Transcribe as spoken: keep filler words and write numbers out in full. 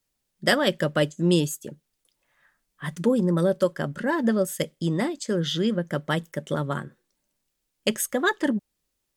Давай копать вместе». Отбойный молоток обрадовался и начал живо копать котлован. Экскаватор